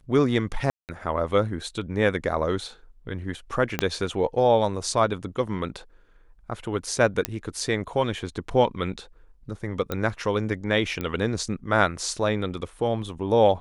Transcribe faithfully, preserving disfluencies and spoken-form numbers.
William Penn, however, who stood near the gallows, and whose prejudices were all on the side of the government, afterwards said that he could see in Cornish's deportment nothing but the natural indignation of an innocent man slain under the forms of law.